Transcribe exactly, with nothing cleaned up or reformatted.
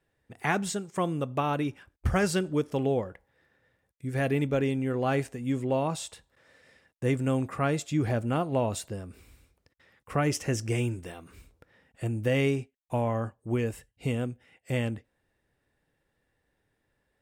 Absent from the body, present with the Lord. If you've had anybody in your life that you've lost, they've known Christ, you have not lost them. Christ has gained them, and they are with Him, and